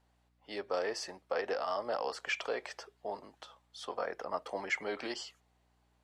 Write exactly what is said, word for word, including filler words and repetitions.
Hierbei sind beide Arme ausgestreckt und, soweit anatomisch möglich,